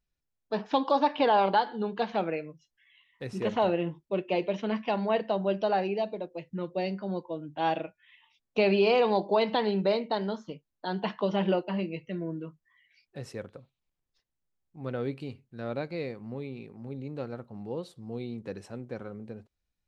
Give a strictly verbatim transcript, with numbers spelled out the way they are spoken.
Pues son cosas que la verdad nunca sabremos. Es Nunca cierto. sabremos, porque hay personas que han muerto, han vuelto a la vida, pero pues no pueden como contar qué vieron o cuentan, inventan, no sé, tantas cosas locas en este mundo. Es cierto. Bueno, Vicky, la verdad que muy, muy lindo hablar con vos, muy interesante realmente